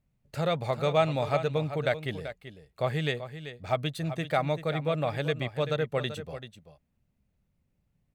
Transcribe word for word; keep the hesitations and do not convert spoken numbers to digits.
ଏଥର ଭଗବାନ୍ ମହାଦେବଙ୍କୁ ଡାକିଲେ, କହିଲେ, ଭାବିଚିନ୍ତି କାମ କରିବ ନହେଲେ ବିପଦରେ ପଡ଼ିଯିବ ।